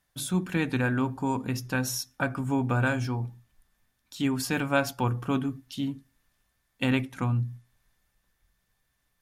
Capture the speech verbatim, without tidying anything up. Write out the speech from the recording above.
Supre de la loko estas akvobaraĵo, kiu servas por produkti elektron.